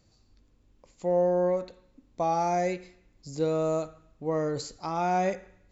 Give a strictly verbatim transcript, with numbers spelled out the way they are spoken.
followed by the words I